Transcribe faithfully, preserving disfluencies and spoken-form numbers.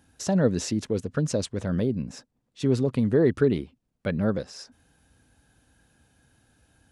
Center of the seats was the princess with her maidens. She was looking very pretty, but nervous.